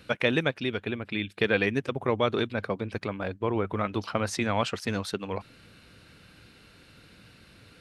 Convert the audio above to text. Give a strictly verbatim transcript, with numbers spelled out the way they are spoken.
بكلمك ليه بكلمك ليه كده؟ لان انت بكره وبعده ابنك او بنتك لما يكبروا ويكون عندهم خمس سنين او عشر سنين او سن مراهقه.